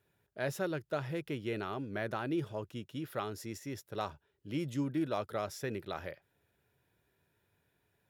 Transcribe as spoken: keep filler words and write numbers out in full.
ایسا لگتا ہے کہ یہ نام میدانی ہاکی کی فرانسیسی اصطلاح لی جیو ڈی لا کراس سے نکلا ہے۔